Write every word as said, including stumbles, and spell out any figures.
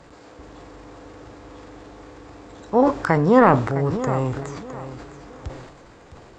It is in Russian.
okko не работает.